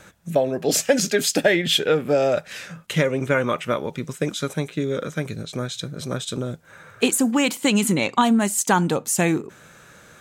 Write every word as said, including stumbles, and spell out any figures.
vulnerable, sensitive stage of uh, caring very much about what people think. So thank you, uh, thank you. That's nice to that's nice to know. It's a weird thing, isn't it? I'm a stand-up, so